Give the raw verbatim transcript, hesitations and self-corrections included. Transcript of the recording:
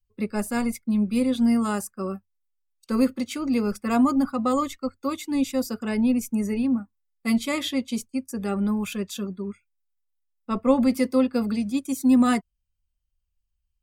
прикасались к ним бережно и ласково, что в их причудливых старомодных оболочках точно еще сохранились незримо тончайшие частицы давно ушедших душ. Попробуйте только вглядитесь внимательно